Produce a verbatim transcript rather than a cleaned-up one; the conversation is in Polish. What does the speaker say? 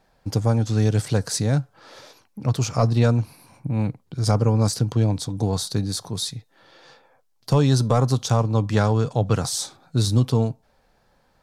prezentowaniu tutaj refleksję. Otóż Adrian zabrał następująco głos w tej dyskusji. To jest bardzo czarno-biały obraz z nutą